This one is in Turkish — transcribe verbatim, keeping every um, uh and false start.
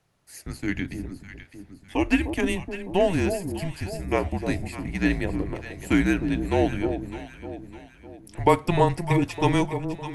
İsmi söylüyor diyelim. Sonra dedim ki hani ne oluyor, siz kimsiniz, ben buradayım işte, gidelim yanlarına söylerim dedim, ne oluyor. Baktım mantıklı bir açıklama yok.